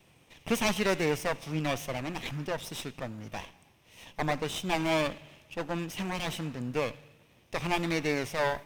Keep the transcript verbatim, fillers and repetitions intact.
그 사실에 대해서 부인할 사람은 아무도 없으실 겁니다. 아마도 신앙을 조금 생활하신 분들, 또 하나님에 대해서